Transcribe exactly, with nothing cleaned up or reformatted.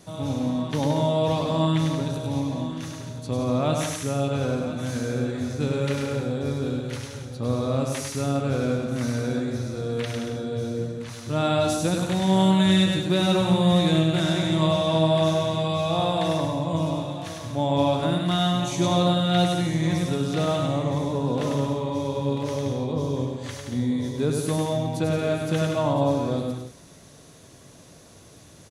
دوران بتون تو از سر نیزه تو از سر نیزه رست خونید به روی نیها ماه من شد عزیز زهرا میده صوت تلاوت